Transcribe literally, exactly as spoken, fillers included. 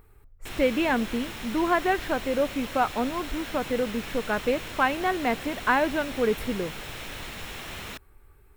স্টেডিয়ামটি দু হাজার সতেরো ফিফা অনূর্ধ্ব সতেরো বিশ্বকাপের ফাইনাল ম্যাচের আয়োজন করেছিল।